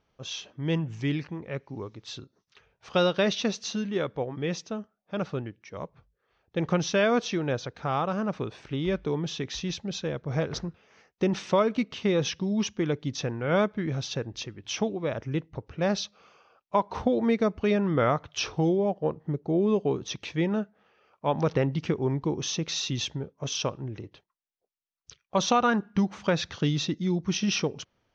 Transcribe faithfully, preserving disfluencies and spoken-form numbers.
Men hvilken agurketid? Fredericias tidligere borgmester, han har fået nyt job. Den konservative Naser Khader, han har fået flere dumme sexismesager på halsen. Den folkekære skuespiller Gita Nørby har sat en T V to-vært lidt på plads. Og komiker Brian Mørk toger rundt med gode råd til kvinder om, hvordan de kan undgå sexisme og sådan lidt. Og så er der en dugfrisk krise i oppositions